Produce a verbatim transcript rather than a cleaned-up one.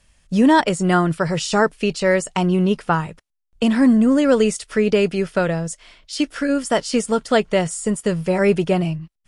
Yuna is known for her sharp features and unique vibe. In her newly released pre-debut photos, she proves that she's looked like this since the very beginning.